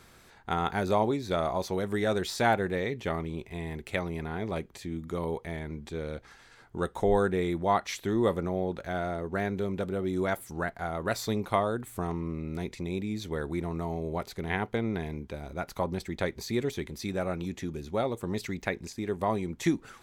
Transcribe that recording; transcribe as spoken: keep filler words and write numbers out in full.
Uh, as always, uh, also every other Saturday, Johnny and Kelly and I like to go and uh, record a watch-through of an old uh, random W W F re- uh, wrestling card from nineteen eighties where we don't know what's going to happen, and uh, that's called Mystery Titans Theater, so you can see that on YouTube as well. Look for Mystery Titans Theater Volume two.